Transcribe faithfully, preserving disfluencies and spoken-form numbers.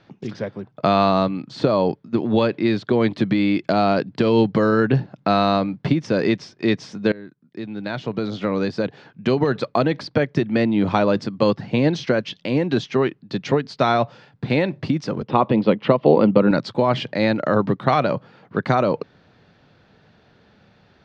Exactly. Um, so the, what is going to be uh, Doughbird um, pizza? It's it's there in the National Business Journal. They said Doughbird's unexpected menu highlights both hand stretched and Detroit Detroit style pan pizza with toppings like truffle and butternut squash and herb ricotta. Ricotta.